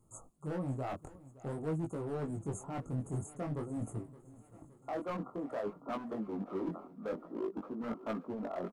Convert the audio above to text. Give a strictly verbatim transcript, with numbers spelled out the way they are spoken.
growing up, or was it a role you just happened to stumble into? I don't think I stumbled into it, but it is not something I